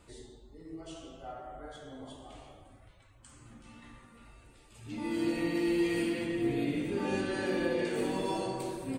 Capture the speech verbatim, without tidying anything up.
Devi ascoltare, adesso non ascolta.